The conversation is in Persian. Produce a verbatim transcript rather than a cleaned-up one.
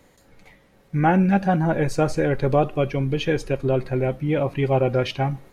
من نه تنها احساس ارتباط با جنبش استقلال طلبی افریقا را داشتم